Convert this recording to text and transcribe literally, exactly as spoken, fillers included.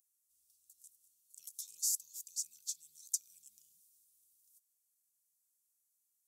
that colour stuff doesn't actually matter anymore.